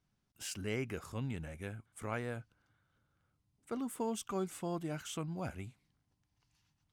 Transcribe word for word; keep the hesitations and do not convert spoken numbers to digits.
Sléige chunnean aige, bhraithe, bhfuil fós gáil fádaíach son muirí?